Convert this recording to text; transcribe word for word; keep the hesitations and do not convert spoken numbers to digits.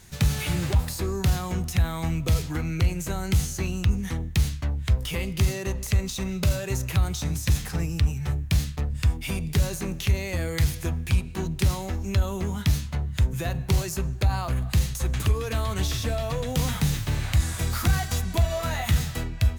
He walks around town but remains unseen. Can't get attention but his conscience is clean. He doesn't care if the people don't know. That boy's about to put on a show. Crutch boy,